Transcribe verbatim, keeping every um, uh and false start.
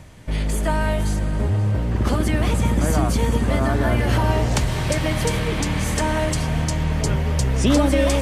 Stars, close your eyes and listen to the rhythm of your heart. In between the stars. See you later.